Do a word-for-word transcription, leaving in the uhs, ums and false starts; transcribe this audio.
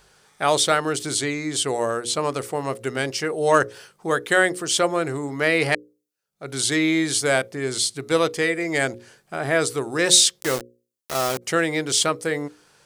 Alzheimer's disease or some other form of dementia, or who are caring for someone who may have a disease that is debilitating and uh, has the risk of uh, turning into something